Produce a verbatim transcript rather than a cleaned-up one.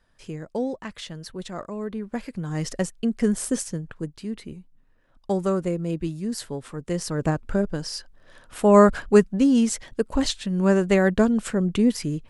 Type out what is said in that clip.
Here, all actions which are already recognized as inconsistent with duty, although they may be useful for this or that purpose. For with these, the question whether they are done from duty